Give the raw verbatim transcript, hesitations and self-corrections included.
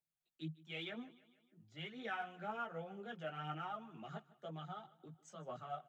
इत्ययं जेलियाङ्गारोङ्गजनानां महत्तमः उत्सवः।